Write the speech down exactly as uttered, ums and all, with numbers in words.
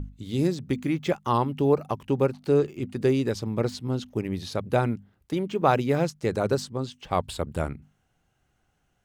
یِہنٛز بِکری چھِ عام طور اکتوبر تہٕ ابتدٲئی دسمبرس منٛز کُنہِ وِزِ سپدان، تہٕ یِم چھِ واریٛاہَس تعدادَس منٛز چھاپ سپدان۔